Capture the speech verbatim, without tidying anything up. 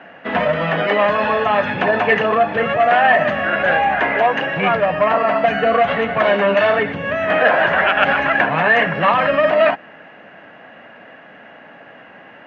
की जरूरत नहीं पड़ा है, कपड़ा लत्ता की जरूरत नहीं पड़ा है, नंगरा नहीं झाड़